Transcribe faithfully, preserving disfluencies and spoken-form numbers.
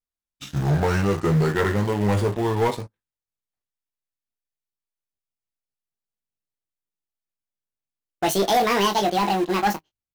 No, imagínate andar cargando con esa poca cosa. Pues sí, ey hermano, ven acá, yo te iba a preguntar una cosa.